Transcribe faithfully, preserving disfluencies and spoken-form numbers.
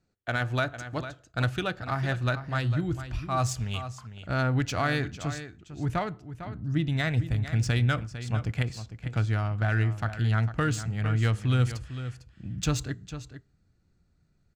And I've let, and I've what? Let, and I feel like I, I feel have like let I my youth my pass me, pass me uh, which, uh, I, which just, I just, without without reading anything, reading can say no, say it's no, not the case, not the case. Because you're a very uh, fucking very young person, you know, you have lived, lived just a, just a